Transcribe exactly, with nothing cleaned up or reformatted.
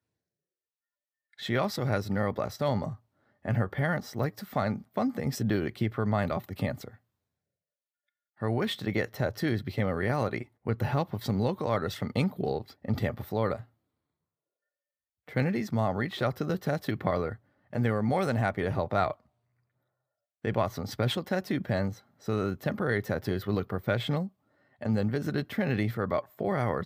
She also has neuroblastoma, and her parents like to find fun things to do to keep her mind off the cancer. Her wish to get tattoos became a reality with the help of some local artists from Ink Wolves in Tampa, Florida. Trinity's mom reached out to the tattoo parlor, and they were more than happy to help out. They bought some special tattoo pens so that the temporary tattoos would look professional, and then visited Trinity for about four hours